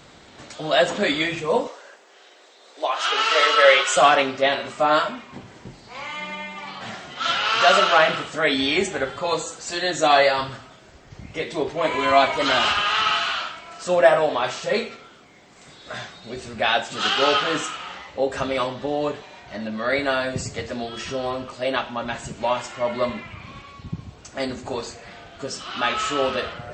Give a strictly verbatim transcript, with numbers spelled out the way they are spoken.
Well, as per usual, life's been very, very exciting down at the farm. It doesn't rain for three years, but of course, as soon as I um, get to a point where I can uh, sort out all my sheep, with regards to the Dorpers all coming on board, and the Merinos, get them all shorn, clean up my massive lice problem, and of course, just make sure that